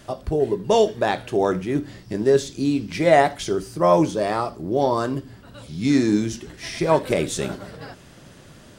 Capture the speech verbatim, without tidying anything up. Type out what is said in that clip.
pull the bolt back towards you, and this ejects or throws out one used shell casing.